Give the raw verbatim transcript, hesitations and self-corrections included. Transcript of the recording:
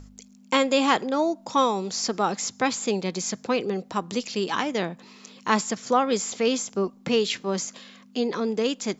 And they had no qualms about expressing their disappointment publicly either, as the florist's Facebook page was inundated